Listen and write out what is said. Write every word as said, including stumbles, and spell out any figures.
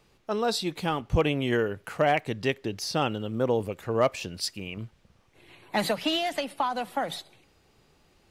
Unless you count putting your crack-addicted son in the middle of a corruption scheme. And so he is a father first.